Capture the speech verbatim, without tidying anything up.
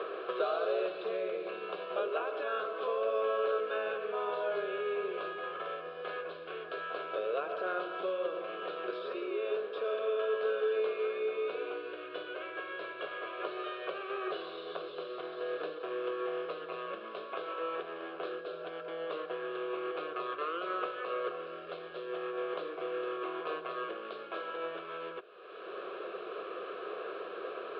Thought it'd take a lifetime for a memory, a lifetime for the sea and Tilbury.